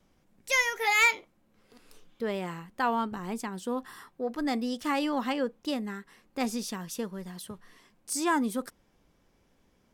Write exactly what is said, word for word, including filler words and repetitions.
就有可能。对呀、啊，大王本来想说我不能离开，因为我还有电啊。但是小谢回答说，只要你说